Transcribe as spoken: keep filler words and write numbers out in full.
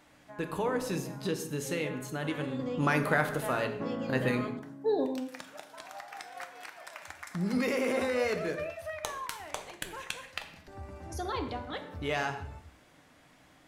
The chorus is just the same. It's not even Minecraftified, I think. Mid! Is the live done? Yeah.